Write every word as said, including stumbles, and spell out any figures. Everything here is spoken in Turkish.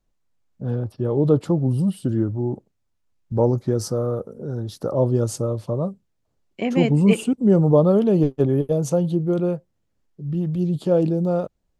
Evet ya, o da çok uzun sürüyor bu balık yasağı, e, işte av yasağı falan. Çok Evet, uzun e, sürmüyor mu, bana öyle geliyor. Yani sanki böyle bir, bir iki aylığına